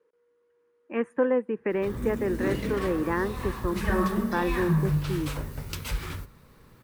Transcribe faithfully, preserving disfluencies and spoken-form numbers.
Esto les diferencia del resto de Irán, que son principalmente chiítas.